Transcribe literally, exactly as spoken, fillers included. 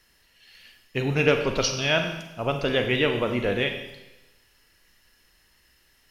Egunerokotasunean abantailak gehiago badira ere,